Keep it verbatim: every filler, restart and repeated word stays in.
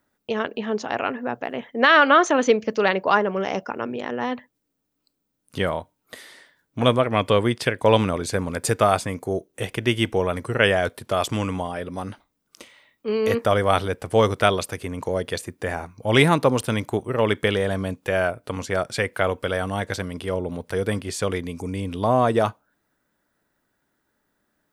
Ihan, ihan sairaan hyvä peli. Nämä on, nämä on sellaisia, mitkä tulee niin kuin aina mulle ekana mieleen. Joo. Mulle varmaan tuo Witcher kolme oli semmoinen, että se taas niin kuin, ehkä digipuolella niin kuin räjäytti taas mun maailman. Mm. Että oli vaan silleen, että voiko tällaistakin niin kuin oikeasti tehdä. Oli ihan tuommoista niin kuin roolipelielementtejä, tuommoisia seikkailupelejä on aikaisemminkin ollut, mutta jotenkin se oli niin, kuin niin laaja